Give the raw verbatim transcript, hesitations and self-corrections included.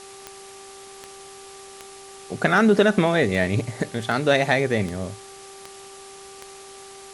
وكان عنده ثلاث مواد يعني مش عنده اي حاجة تاني. اه